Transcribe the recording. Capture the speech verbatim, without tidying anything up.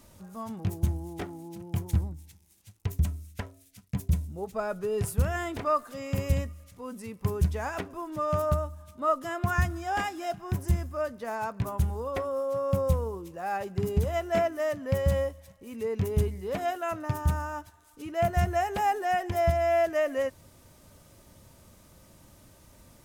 D'amour. Mo pas besoin hypocrite pour dire pour diable pour moi. Mo gen moyen pour dire pour diable mo. Il a aidé le le le, il est le le la la, il est le le le le le le.